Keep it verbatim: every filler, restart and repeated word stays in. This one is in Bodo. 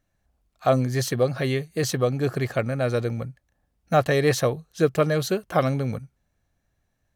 आं जेसेबां हायो एसेबां गोख्रै खारनो नाजादोंमोन, नाथाय रेसाव जोबथारनायावसो थालांदोंमोन।